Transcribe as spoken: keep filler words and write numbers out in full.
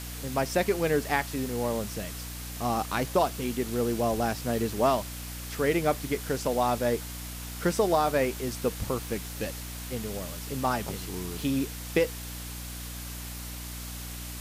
And my second winner is actually the New Orleans Saints. Uh, I thought they did really well last night as well. Trading up to get Chris Olave. Chris Olave is the perfect fit in New Orleans, in my opinion. Absolutely. He fit